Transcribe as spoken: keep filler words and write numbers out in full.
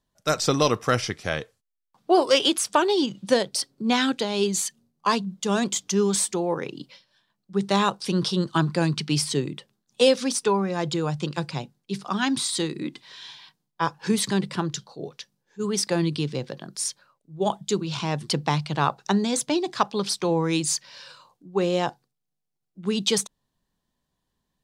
That's a lot of pressure, Kate. Well, it's funny that nowadays I don't do a story without thinking I'm going to be sued. Every story I do, I think, okay, if I'm sued, uh, who's going to come to court? Who is going to give evidence? What do we have to back it up? And there's been a couple of stories where we just